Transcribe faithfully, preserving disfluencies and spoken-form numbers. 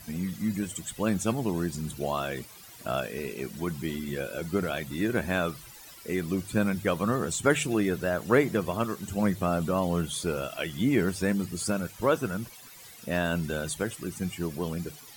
I mean, you, you just explained some of the reasons why uh, it, it would be a good idea to have a lieutenant governor, especially at that rate of one hundred twenty-five dollars uh, a year, same as the Senate president, and uh, especially since you're willing to